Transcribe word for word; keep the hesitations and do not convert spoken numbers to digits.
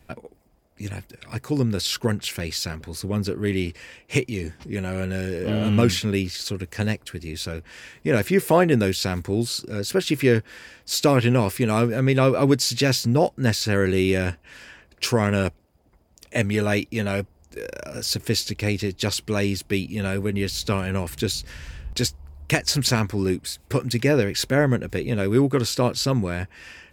you know, I call them the scrunch face samples, the ones that really hit you, you know, and uh, mm. emotionally sort of connect with you. So, you know, if you're finding those samples, uh, especially if you're starting off, you know, I, I mean, I, I would suggest not necessarily uh, trying to emulate, you know, a sophisticated Just Blaze beat, you know, when you're starting off. Just, just get some sample loops, put them together, experiment a bit. You know, we all got to start somewhere.